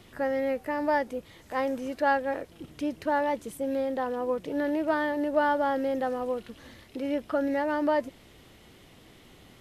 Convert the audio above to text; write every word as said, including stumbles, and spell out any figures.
Kamene kambati kandi titwaga titwaga chisimenda maboto ino niba niba amenda maboto ndiri komina kambati